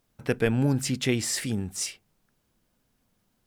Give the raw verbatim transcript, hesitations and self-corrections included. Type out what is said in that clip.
pe munții cei sfinți.